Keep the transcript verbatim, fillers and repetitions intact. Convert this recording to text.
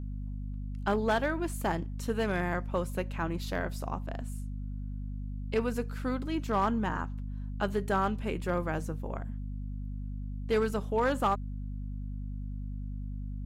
A letter was sent to the Mariposa County Sheriff's Office. It was a crudely drawn map of the Don Pedro Reservoir. There was a horizontal